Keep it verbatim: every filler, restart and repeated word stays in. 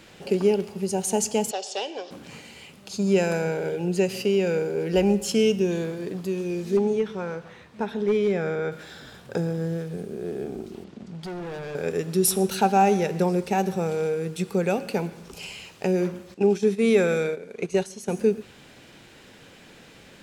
Accueillir le professeur Saskia Sassen, qui euh, nous a fait euh, l'amitié de, de venir euh, parler euh, euh, de, de son travail dans le cadre euh, du colloque. Euh, donc je vais, euh, exercice un peu